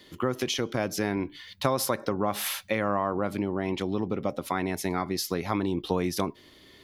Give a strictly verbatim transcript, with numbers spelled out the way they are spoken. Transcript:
growth that Shopad's in. Tell us like the rough A R R revenue range, a little bit about the financing, obviously, how many employees don't.